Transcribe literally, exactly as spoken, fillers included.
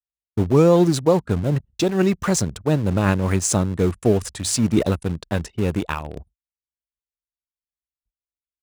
The world is welcome and generally present when the man or his son go forth to see the elephant and hear the owl.